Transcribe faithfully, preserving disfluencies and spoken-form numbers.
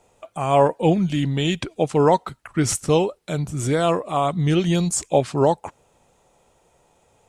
are only made of a rock crystal, and there are millions of rock